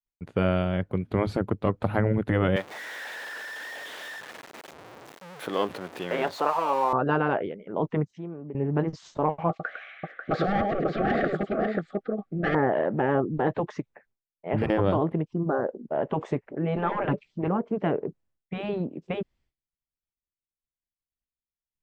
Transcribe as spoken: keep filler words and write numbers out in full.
انت كنت مثلا كنت اكتر حاجه ممكن تجيبها ايه في الالتيميت تيم هي يعني؟ الصراحة لا لا لا يعني الألتيميت تيم بالنسبة لي الصراحة، بس هو بس هو آخر فترة آخر فترة بقى بقى, بقى توكسيك. آخر ليه فترة بقى؟ الألتيميت تيم بقى, بقى توكسيك، لأن أقول لك دلوقتي أنت في في